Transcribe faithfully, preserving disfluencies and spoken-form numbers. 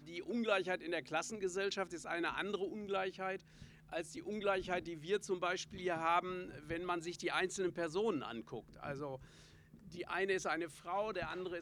Die Ungleichheit in der Klassengesellschaft ist eine andere Ungleichheit als die Ungleichheit, die wir zum Beispiel hier haben, wenn man sich die einzelnen Personen anguckt. Also die eine ist eine Frau, der andere